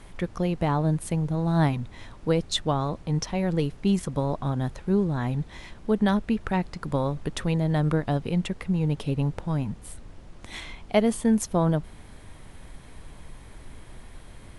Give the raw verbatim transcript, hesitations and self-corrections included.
strictly balancing the line, which, while entirely feasible on a through line, would not be practicable between a number of intercommunicating points. Edison's phone